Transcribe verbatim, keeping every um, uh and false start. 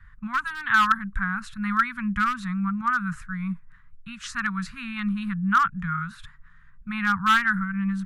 More than an hour had passed, and they were even dozing when one of the three, each said it was he and he had not dozed, made out Riderhood and his